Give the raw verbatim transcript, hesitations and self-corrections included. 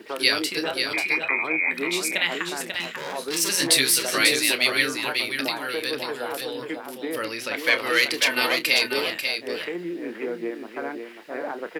Yeah, yeah, yeah. We're just gonna have, just gonna have. This isn't too surprising. I mean, we were, I mean, we were a bit more hopeful for at least like February to turn out okay, but okay, but.